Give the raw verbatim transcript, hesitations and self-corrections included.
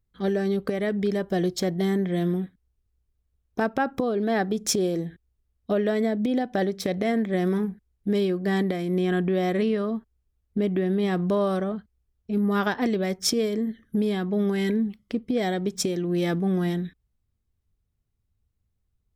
olonyo kwede abila pa lucaden remo. Papa Paul me abicel olonyo abila pa lucaden remo me Uganda i nino dwe aryo me dwe me aboro i mwaka alip acel mia abungwen ki pyera abicel wiye abungwen.